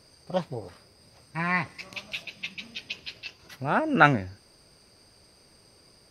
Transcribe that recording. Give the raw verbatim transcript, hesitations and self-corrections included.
Terus bu. Ah. Lanang ya.